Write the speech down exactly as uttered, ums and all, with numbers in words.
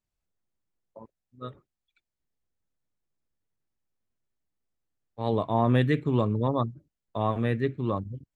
Valla A M D kullandım ama A M D kullandım.